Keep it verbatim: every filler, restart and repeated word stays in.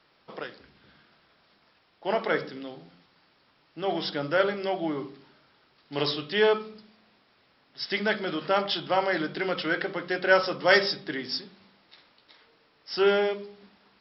направихме. Какво направихте много? Много скандали, много мръсотия. Стигнахме до там, че двама или трима човека, пък те трябва да са двайсет трийсет, са